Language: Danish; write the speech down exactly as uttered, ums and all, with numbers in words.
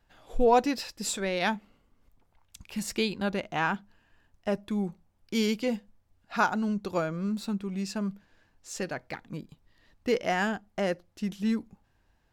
hurtigt desværre kan ske, når det er, at du ikke har nogle drømme, som du ligesom sætter gang i. Det er, at dit liv